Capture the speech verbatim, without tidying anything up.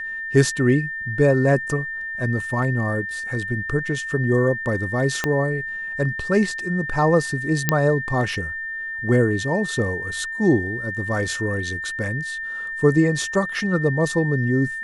History, belles-lettres, and the fine arts has been purchased from Europe by the Viceroy and placed in the palace of Ismail Pasha, where is also a school at the Viceroy's expense for the instruction of the Mussulman youth